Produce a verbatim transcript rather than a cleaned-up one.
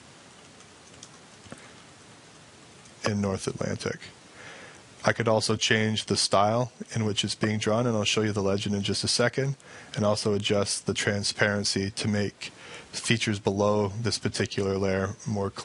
in North Atlantic. I could also change the style in which it's being drawn, and I'll show you the legend in just a second, and also adjust the transparency to make features below this particular layer more clear.